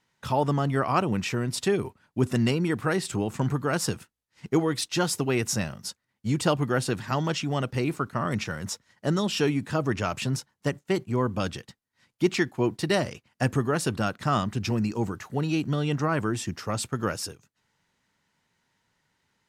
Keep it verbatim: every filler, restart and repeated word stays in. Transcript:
Call them on your auto insurance too with the Name Your Price tool from Progressive. It works just the way it sounds. You tell Progressive how much you want to pay for car insurance, and they'll show you coverage options that fit your budget. Get your quote today at Progressive dot com to join the over twenty-eight million drivers who trust Progressive.